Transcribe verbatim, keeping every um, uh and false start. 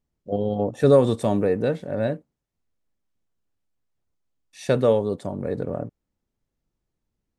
O Shadow of the Tomb Raider. Evet. Shadow of the Tomb Raider var.